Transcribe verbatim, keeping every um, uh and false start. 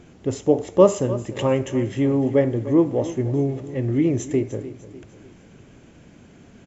The spokesperson declined to reveal when the group was removed and reinstated.